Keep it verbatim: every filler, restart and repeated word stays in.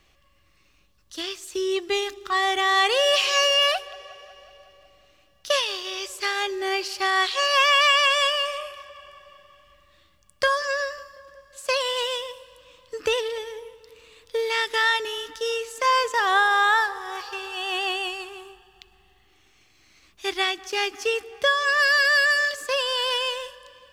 कैसी बेकरारी है ये, कैसा नशा है, तुमसे दिल लगाने की सजा है। राजा जी तुम